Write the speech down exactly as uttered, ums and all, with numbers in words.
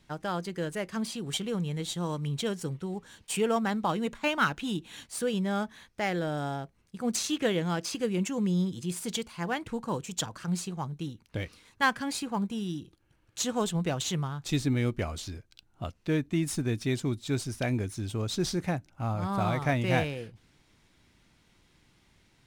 聊到这个，在康熙五十六年的时候，闽浙总督觉罗满宝因为拍马屁，所以呢带了一共七个人啊，七个原住民以及四只台湾土口去找康熙皇帝。对，那康熙皇帝之后有什么表示吗？其实没有表示啊，对，第一次的接触就是三个字，说试试看啊，哦、找来看一看。